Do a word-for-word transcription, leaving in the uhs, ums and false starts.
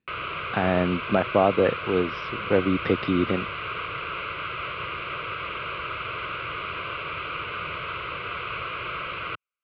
and my father was very picky. He didn't